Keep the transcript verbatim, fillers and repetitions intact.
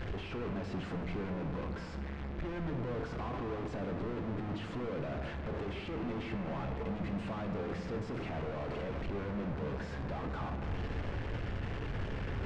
A short message from Pyramid Books. Pyramid Books operates out of Brighton Beach, Florida, but they ship nationwide, and you can find their extensive catalog at pyramid books dot com.